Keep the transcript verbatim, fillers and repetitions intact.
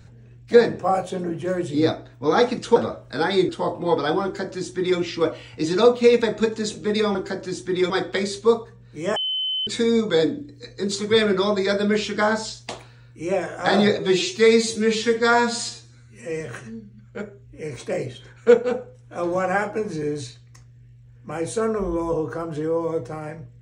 Good. Parts of New Jersey. Yeah. Well, I can talk, and I can talk more, but I want to cut this video short. Is it okay if I put this video, I'm going to cut this video on my Facebook? Yeah. YouTube and Instagram and all the other Mishigas? Yeah. Uh, and you, Verstehst Mishigas? Yeah. Verstehst. uh, what happens is, my son-in-law, who comes here all the time,